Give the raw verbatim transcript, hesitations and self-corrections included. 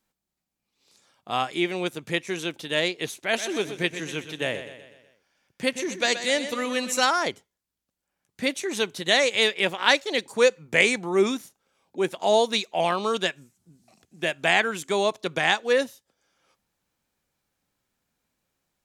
Uh, even with the pitchers of today, especially with the pitchers of today. Pitchers back then threw inside. Pitchers of today, if I can equip Babe Ruth with all the armor that that batters go up to bat with,